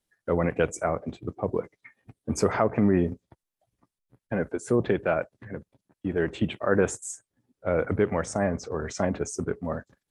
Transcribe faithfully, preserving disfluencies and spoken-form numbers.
when it gets out into the public. And so how can we kind of facilitate that, kind of either teach artists uh, a bit more science or scientists a bit more